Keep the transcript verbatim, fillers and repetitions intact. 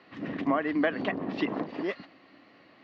Martin better catch it. Yeah.